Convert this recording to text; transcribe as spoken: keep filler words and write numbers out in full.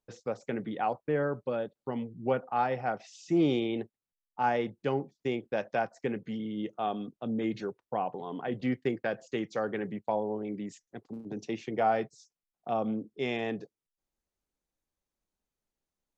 that's going to be out there, but from what I have seen, I don't think that that's going to be um, a major problem. I do think that states are going to be following these implementation guides, um, and